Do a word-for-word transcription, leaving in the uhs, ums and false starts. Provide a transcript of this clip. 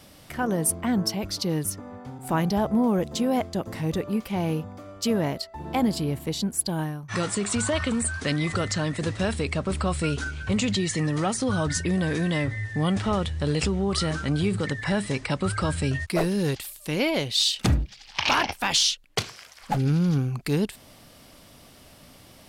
colours and textures. Find out more at duet dot co dot U K. Duet, energy efficient style. Got sixty seconds? Then you've got time for the perfect cup of coffee. Introducing the Russell Hobbs Uno Uno. One pod, a little water, and you've got the perfect cup of coffee. Good fish. Bad fish. Mmm, good